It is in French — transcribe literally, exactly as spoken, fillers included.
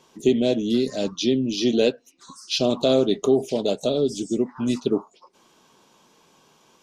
Il est marié à Jim Gillette, chanteur et cofondateur du groupe Nitro.